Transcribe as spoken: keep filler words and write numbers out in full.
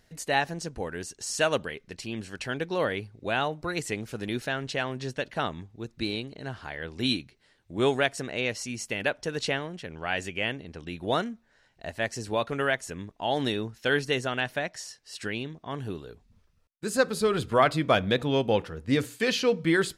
Staff and supporters celebrate the team's return to glory while bracing for the newfound challenges that come with being in a higher league. Will Wrexham A F C stand up to the challenge and rise again into League One? F X's Welcome to Wrexham, all new, Thursdays on F X, stream on Hulu. This episode is brought to you by Michelob Ultra, the official beer sponsor